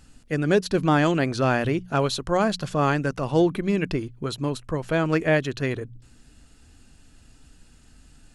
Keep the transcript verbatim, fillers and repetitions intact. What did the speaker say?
In the midst of my own anxiety, I was surprised to find that the whole community was most profoundly agitated.